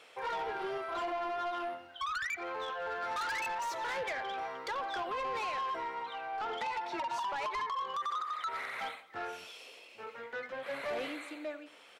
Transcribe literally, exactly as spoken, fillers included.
Spider! Don't go in there! Come back here, Spider! Crazy Mary.